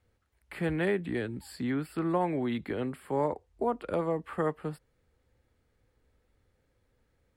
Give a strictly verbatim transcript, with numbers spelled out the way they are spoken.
Canadians use the long weekend for whatever purpose.